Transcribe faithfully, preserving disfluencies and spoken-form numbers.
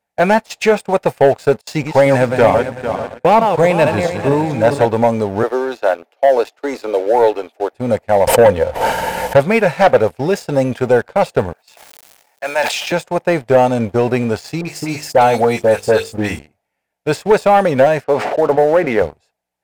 And that's just what the folks at Sea Crane have done. Bob Crane and his crew, nestled among the rivers and tallest trees in the world in Fortuna, California, have made a habit of listening to their customers. And that's just what they've done in building the C C Skyway S S B, the Swiss Army knife of portable radios.